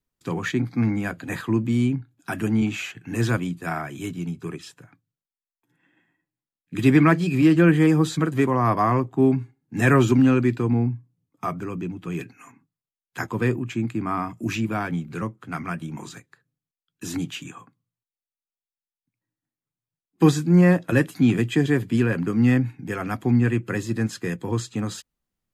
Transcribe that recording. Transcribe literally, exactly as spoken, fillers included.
to Washington nijak nechlubí a do níž nezavítá jediný turista. Kdyby mladík věděl, že jeho smrt vyvolá válku, nerozuměl by tomu a bylo by mu to jedno. Takové účinky má užívání drog na mladý mozek. Zničí ho. Pozdně letní večeře v Bílém domě byla na poměry prezidentské pohostinnosti